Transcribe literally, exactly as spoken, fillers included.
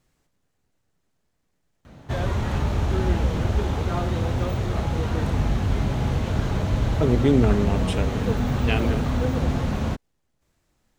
Tabii bilmiyorum ne yapacak. Yani